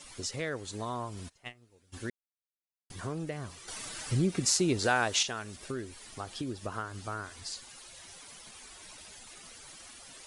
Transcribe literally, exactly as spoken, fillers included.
His hair was long and tangled and greasy and hung down, and you could see his eyes shining through like he was behind vines.